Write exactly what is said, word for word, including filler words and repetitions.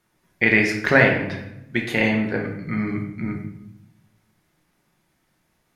It is claimed became the m m